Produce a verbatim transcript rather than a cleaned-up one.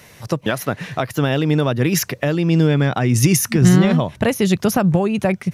No to jasné. Ak chceme eliminovať risk, eliminujeme aj zisk mm, z neho. Presne, že kto sa bojí, tak